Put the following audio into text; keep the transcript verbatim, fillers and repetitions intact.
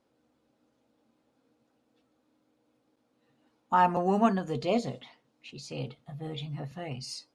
"I am a woman of the desert," she said, averting her face.